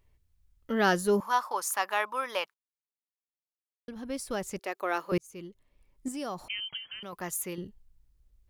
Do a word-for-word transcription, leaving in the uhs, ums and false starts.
ৰাজহুৱা শৌচাগাৰবোৰ লেতেৰা আৰু অবিৰলভাৱে চোৱাচিতা কৰা হৈছিল যি অসুবিধাজনক আছিল।